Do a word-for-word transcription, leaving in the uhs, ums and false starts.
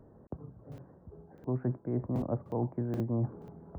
слушать песню осколки жизни.